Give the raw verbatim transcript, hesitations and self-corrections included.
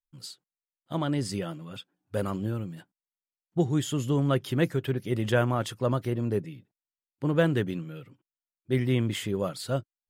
Ama ne ziyanı var, ben anlıyorum ya. Bu huysuzluğumla kime kötülük edeceğimi açıklamak elimde değil. Bunu ben de bilmiyorum. Bildiğim bir şey varsa